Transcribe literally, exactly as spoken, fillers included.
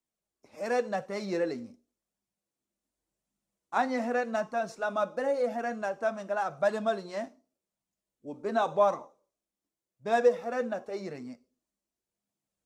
heren nata yere lenye anye heren nata islama bere heren nata mengala balema lenye wo bena bar bebe heren nata yere lenye